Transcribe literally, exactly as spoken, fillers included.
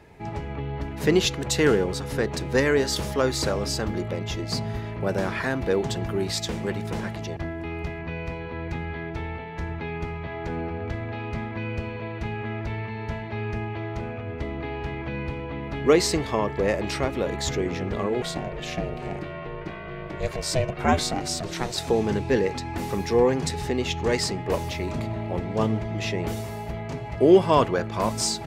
Finished materials are fed to various flow cell assembly benches where they are hand built and greased and ready for packaging. Racing hardware and traveller extrusion are also shown here. You can see the process of transforming a billet from drawing to finished racing block cheek on one machine. All hardware parts